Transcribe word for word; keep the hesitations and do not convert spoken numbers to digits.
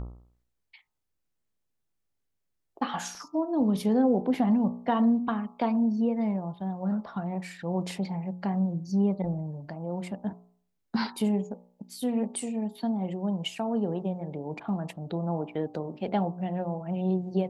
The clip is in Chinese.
咋说呢？我觉得我不喜欢那种干巴干噎的那种酸，我很讨厌食物吃起来是干的噎的那种感觉。我喜欢，就是说，就是就是酸奶，如果你稍微有一点点流畅的程度，那我觉得都 OK。但我不喜欢那种完全噎